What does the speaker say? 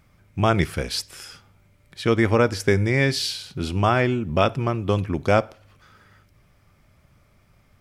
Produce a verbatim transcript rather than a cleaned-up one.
Manifest. Σε ό,τι αφορά τις ταινίες, Smile, Batman, Don't Look Up,